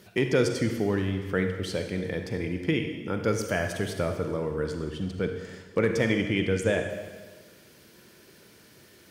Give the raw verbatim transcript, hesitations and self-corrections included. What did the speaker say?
It does two forty frames per second at ten eighty p. Now, it does faster stuff at lower resolutions, but, but at ten eighty p it does that.